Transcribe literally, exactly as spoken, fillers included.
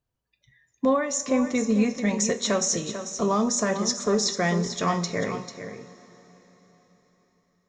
Morris came through the youth ranks at Chelsea alongside his close friend John Terry.